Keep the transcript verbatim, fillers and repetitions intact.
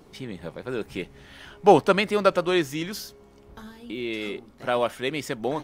Vai fazer o quê? Bom, também tem um adaptador Exílios e, pra Warframe, isso é bom.